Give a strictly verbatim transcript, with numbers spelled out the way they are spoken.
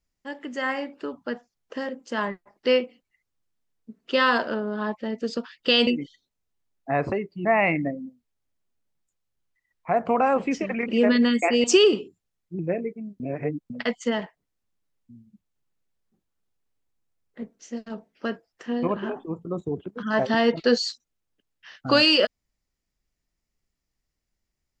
थक जाए तो पत्थर चाटे। क्या अ, आता है तो सो कैरी। ऐसे ही चीज नहीं नहीं नहीं। है थोड़ा उसी से अच्छा रिलेटेड ये है, मैंने ऐसे कैसी ही चीज है लेकिन है ही नहीं। अच्छा। अच्छा पत्थर सोच लो हा- सोच लो सोच लो हाथ टाइम। आए तो स- हाँ। कोई